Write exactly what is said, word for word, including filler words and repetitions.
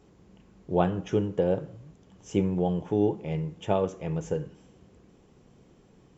Wang Chunde Sim Wong Hoo and Charles Emmerson